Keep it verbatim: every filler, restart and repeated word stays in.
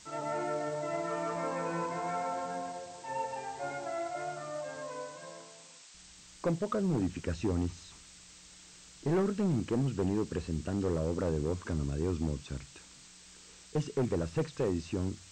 Con pocas modificaciones, el orden en que hemos venido presentando la obra de Wolfgang Amadeus Mozart es el de la sexta edición